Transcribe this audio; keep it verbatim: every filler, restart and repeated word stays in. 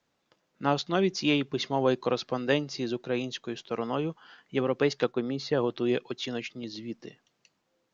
На основі цієї письмової кореспонденції з українською стороною Європейська комісія готує оціночні звіти.